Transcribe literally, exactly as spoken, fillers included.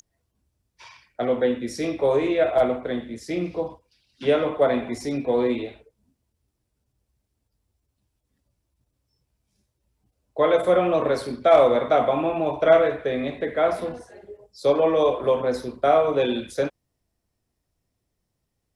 a los veinticinco días, a los treinta y cinco y a los cuarenta y cinco días. ¿Cuáles fueron los resultados, verdad? Vamos a mostrar este, en este caso solo lo, los resultados del centro